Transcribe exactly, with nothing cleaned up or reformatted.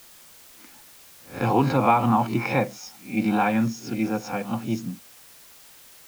Darunter waren auch die Cats, wie die Lions zu dieser Zeit noch hießen.